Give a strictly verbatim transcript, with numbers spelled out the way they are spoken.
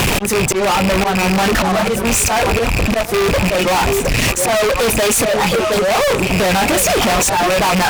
things we do on the one-on-one call is we start with the food they love. So if they say, I hate the road, they're not going to say kale salad on that